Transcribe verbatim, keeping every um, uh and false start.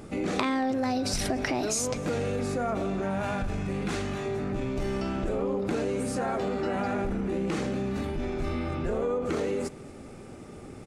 our lives for Christ.